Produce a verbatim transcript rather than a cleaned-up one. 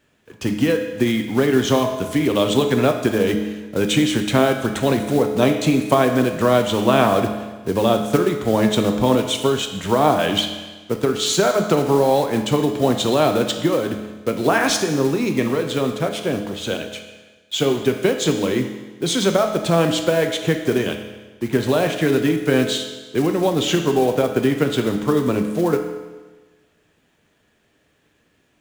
to get the Raiders off the field. I was looking it up today. Uh, the Chiefs are tied for twenty-fourth. nineteen five-minute drives allowed. They've allowed thirty points on opponents' first drives, but they're seventh overall in total points allowed. That's good, but last in the league in red zone touchdown percentage. So defensively, this is about the time Spags kicked it in, because last year the defense, they wouldn't have won the Super Bowl without the defensive improvement, and Ford